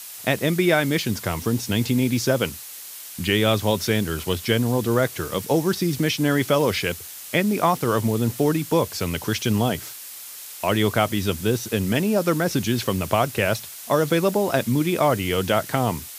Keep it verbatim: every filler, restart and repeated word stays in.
At M B I Missions Conference nineteen eighty-seven, J. Oswald Sanders was General Director of Overseas Missionary Fellowship and the author of more than forty books on the Christian life. Audio copies of this and many other messages from the podcast are available at moody audio dot com.